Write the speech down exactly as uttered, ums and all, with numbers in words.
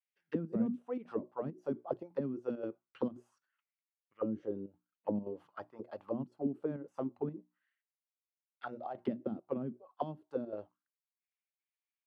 There was right. an free drop, right? So I think there was a plus version of, I think, Advanced Warfare at some point, and I get that. But I, after